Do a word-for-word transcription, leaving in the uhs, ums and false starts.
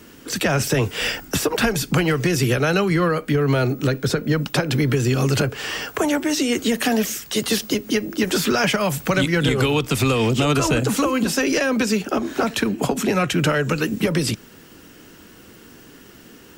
It's a gas thing. Sometimes when you're busy, and I know you're a, you're a man like myself, you tend to be busy all the time. When you're busy, you, you kind of you just you, you, you just lash off whatever you, you're doing. You go with the flow. You go with the flow and you say, "Yeah, I'm busy. I'm not too. Hopefully, not too tired, but you're busy."